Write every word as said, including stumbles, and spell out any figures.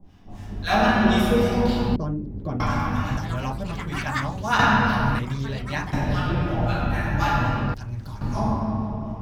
แล้วมันมีเรื่องตอนก่อนเดี๋ยวเราค่อยมาคุยกันเนาะว่าไหนดีอะไรเงี้ย